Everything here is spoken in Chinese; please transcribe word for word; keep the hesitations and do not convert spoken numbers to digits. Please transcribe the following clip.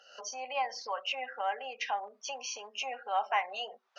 基链锁聚合历程进行聚合反应。